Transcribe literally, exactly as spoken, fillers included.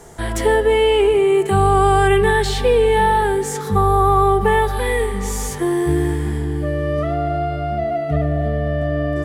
بیدار نشی از خواب قصه